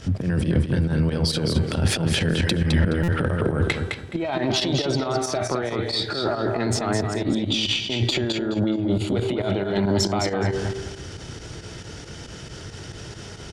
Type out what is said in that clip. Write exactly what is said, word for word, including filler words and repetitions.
interview, and then we also uh, filmed her doing her, her artwork. Yeah, and she does not separate her art and science. They each interweave with the other and inspire.